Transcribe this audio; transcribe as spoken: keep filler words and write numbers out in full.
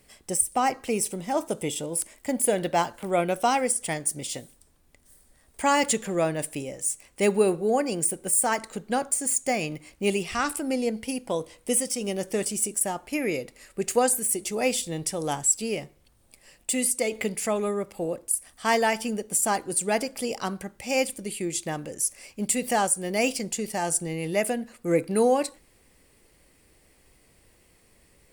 despite pleas from health officials concerned about coronavirus transmission. Prior to corona fears, there were warnings that the site could not sustain nearly half a million people visiting in a thirty-six hour period, which was the situation until last year. Two state controller reports highlighting that the site was radically unprepared for the huge numbers in two thousand eight and two thousand eleven were ignored,